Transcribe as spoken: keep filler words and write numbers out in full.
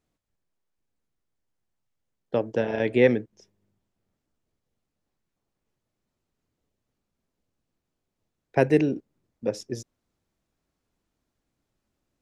طب ده جامد. بادل. بس إز...